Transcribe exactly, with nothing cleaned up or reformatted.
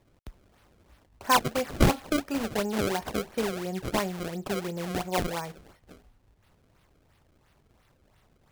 Cafwyd corff y glifyn neilach i'w teulu yn Ffrainwen dilyn ei marwolaeth.